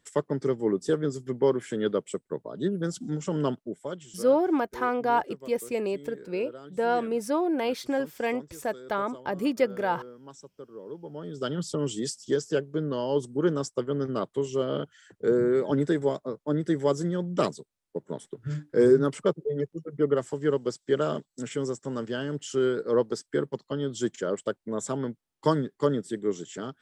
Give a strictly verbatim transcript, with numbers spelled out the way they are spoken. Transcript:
trwa kontrrewolucja, więc wyborów się nie da przeprowadzić, więc muszą nam ufać, że ज़ोर मथांगा इत्यस्य नेतृत्वे the Mizo national front सत्ताम् अधिजग्राह. Masa terroru, bo moim zdaniem Sążist jest jakby no z góry nastawiony na to, że y, oni, tej wła- oni tej władzy nie oddadzą. Po prostu. Na przykład niektórzy biografowie Robespiera się zastanawiają, czy Robespierre pod koniec życia, już tak na samym koń, koniec jego życia,